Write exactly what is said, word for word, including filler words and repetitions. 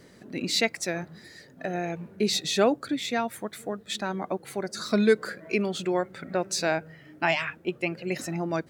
De insecten uh, is zo cruciaal voor het voortbestaan, maar ook voor het geluk in ons dorp. Dat, uh, nou ja, ik denk er ligt een heel mooi